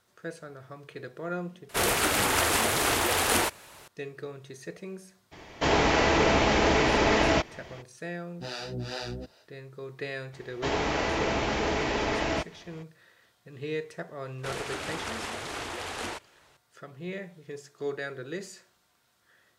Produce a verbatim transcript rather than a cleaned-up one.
Press on the home key at the bottom to then go into settings, tap on sound, then go down to the radio section, and here tap on notifications. From here you can scroll down the list